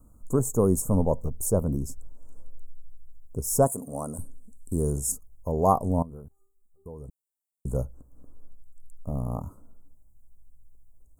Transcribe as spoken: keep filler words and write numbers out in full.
First story is from about the seventies. The second one is a lot longer ago than the uh,